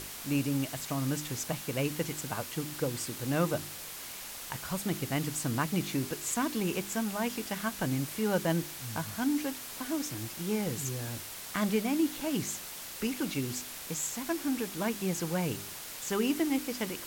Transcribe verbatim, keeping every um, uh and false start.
leading astronomers to speculate that it's about to go supernova. A cosmic event of some magnitude, but sadly it's unlikely to happen in fewer than one hundred thousand years. Yeah. And in any case, Betelgeuse is seven hundred light years away, so even if it had